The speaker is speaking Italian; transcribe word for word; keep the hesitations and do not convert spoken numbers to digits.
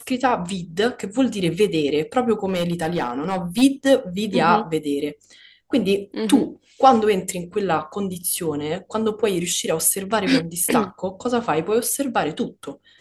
scritta vid, che vuol dire vedere, proprio come l'italiano, no? Vid, vidia, Mhm, vedere. Quindi mhm. tu, quando entri in quella condizione, quando puoi riuscire a osservare con distacco, cosa fai? Puoi osservare tutto.